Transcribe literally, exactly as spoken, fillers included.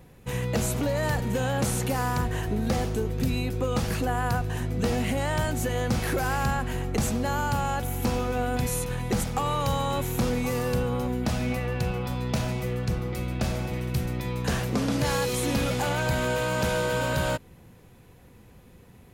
and split the sky. Let the people clap their hands and cry. It's not for us, it's all for you.